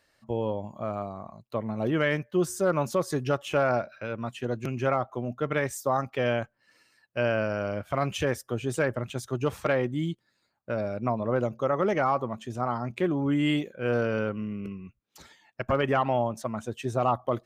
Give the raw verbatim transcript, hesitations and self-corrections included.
Uh, torna alla Juventus. Non so se già c'è, eh, ma ci raggiungerà comunque presto anche eh, Francesco. Ci sei, Francesco Gioffredi? Eh, no, non lo vedo ancora collegato, ma ci sarà anche lui. Ehm, e poi vediamo insomma se ci sarà qualche